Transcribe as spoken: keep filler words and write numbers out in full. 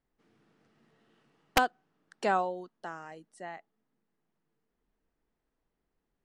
不夠大隻